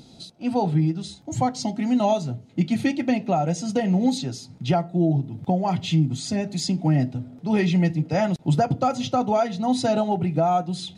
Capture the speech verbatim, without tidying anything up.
envolvidos com facção criminosa. E que fique bem claro, essas denúncias, de acordo com o artigo cento e cinquenta do Regimento Interno, os deputados estaduais não serão obrigados